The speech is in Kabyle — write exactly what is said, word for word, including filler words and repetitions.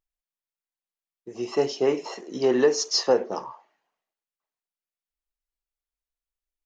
Di takayt, yal ass ttfadeɣ.